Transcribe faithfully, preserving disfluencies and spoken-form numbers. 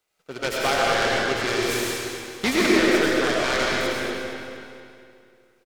for the best firefighter, which is, he's going to be